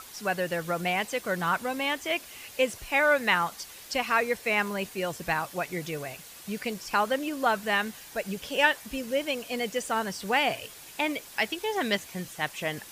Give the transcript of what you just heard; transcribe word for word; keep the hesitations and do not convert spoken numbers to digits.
whether they're romantic or not romantic, is paramount to how your family feels about what you're doing. You can tell them you love them, but you can't be living in a dishonest way. And I think there's a misconception